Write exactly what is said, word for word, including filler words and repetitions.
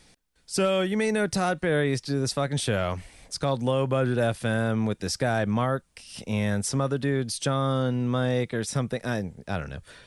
So you may know Todd Barry used to do this fucking show. It's called Low Budget F M with this guy, Mark, and some other dudes, John, Mike, or something. I, I don't know.